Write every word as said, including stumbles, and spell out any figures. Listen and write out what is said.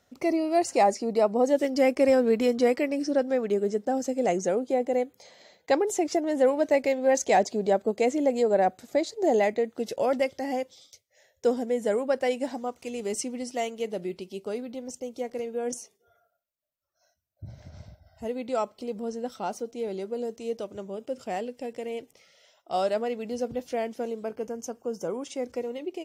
करिए व्यूअर्स कि आज की वीडियो आप बहुत ज़्यादा एंजॉय करें और वीडियो एंजॉय करने की सूरत में वीडियो को जितना हो सके लाइक ज़रूर किया करें। कमेंट सेक्शन में ज़रूर बताएं कि व्यूअर्स कि आज की वीडियो आपको कैसी लगी। अगर आप फैशन से रिलेटेड कुछ और देखना है तो हमें ज़रूर बताइएगा, हम आपके लिए वैसी वीडियोज़ लाएंगे। द ब्यूटी की कोई वीडियो मिस नहीं किया करें व्यूअर्स। हर वीडियो आपके लिए बहुत ज़्यादा ख़ास होती है, अवेलेबल होती है, तो अपना बहुत बहुत ख्याल रखा करें और हमारी वीडियोज़ अपने फ्रेंड फैमिली बरकतन सबको ज़रूर शेयर करें। उन्हें भी